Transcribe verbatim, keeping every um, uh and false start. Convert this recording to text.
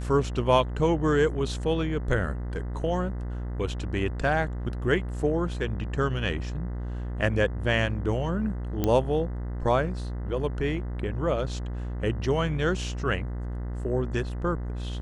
first of October, it was fully apparent that Corinth was to be attacked with great force and determination, and that Van Dorn, Lovell, Price, Villepigue, and Rust had joined their strength for this purpose.